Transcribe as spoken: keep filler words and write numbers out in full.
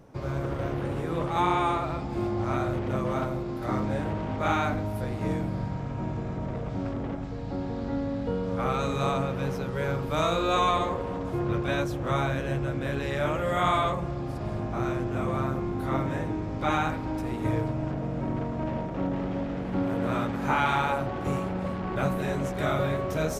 Wherever you are, I know I'm coming back for you. Our love is a river long, the best ride in a million rounds. I know I'm coming back to you. And I'm happy, nothing's going to